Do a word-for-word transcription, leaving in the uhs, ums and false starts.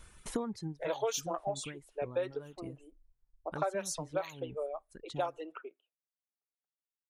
Elle rejoint ensuite la baie de Fundy en traversant Black River et Garden Creek.